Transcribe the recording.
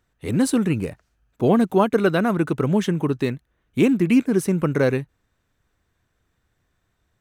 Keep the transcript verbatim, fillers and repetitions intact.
என்ன சொல்றீங்க? போன குவார்ட்டர்ல தான அவருக்கு ப்ரமோஷன் கொடுத்தேன், ஏன் திடீர்னு ரிசைன் பண்றாரு?